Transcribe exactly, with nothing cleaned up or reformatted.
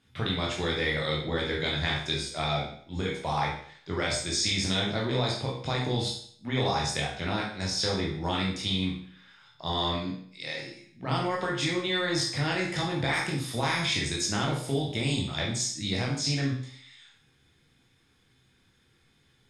pretty much where they are, where they're going to have to uh, live by the rest of the season. I, I realize Pikiell's realized that they're not necessarily a running team. Um, Ron Harper Junior is kind of coming back in flashes. It's not a full game. I haven't, you haven't seen him